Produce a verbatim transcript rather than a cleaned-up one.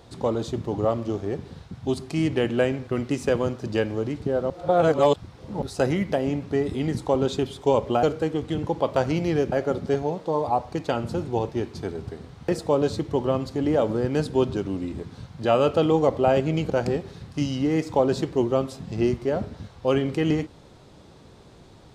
Scholarship programme जो है उसकी डेडलाइन सत्ताईस जनवरी के अराउंड सही टाइम पे इन स्कॉलरशिप्स को अप्लाई करते हैं, क्योंकि उनको पता ही नहीं रहता है करते हो तो आपके चांसेस बहुत ही अच्छे रहते हैं। स्कॉलरशिप प्रोग्राम्स के लिए अवेयरनेस बहुत ज़रूरी है। ज़्यादातर लोग अप्लाई ही नहीं करता है कि ये स्कॉलरशिप प्रोग्राम्स है क्या और इनके लिए